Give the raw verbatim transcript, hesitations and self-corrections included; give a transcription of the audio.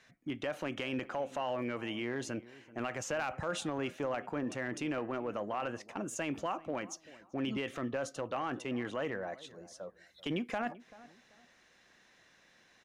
you definitely gained a cult following over the years. And, and like I said, I personally feel like Quentin Tarantino went with a lot of this kind of the same plot points when he did From Dusk Till Dawn ten years later, actually. So can you kind of